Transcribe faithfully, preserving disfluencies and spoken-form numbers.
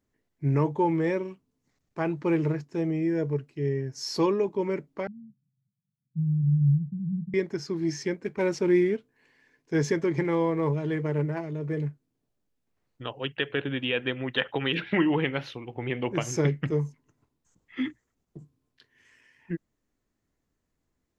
no comer pan por el resto de mi vida, porque solo comer pan nutrientes suficientes para sobrevivir. Entonces siento que no nos vale para nada la pena. No, hoy te perderías de muchas comidas muy buenas solo comiendo pan. Exacto.